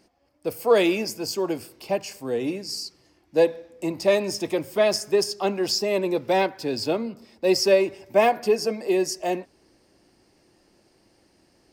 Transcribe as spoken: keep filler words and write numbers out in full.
The phrase, the sort of catchphrase that intends to confess this understanding of baptism, they say baptism is an